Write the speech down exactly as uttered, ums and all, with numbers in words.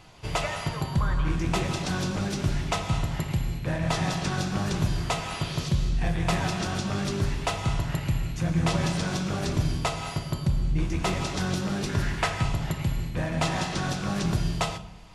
Need to get my money. Better have my money. Have you got my money? Tell me where's my money. Need to get my money. Better have my money.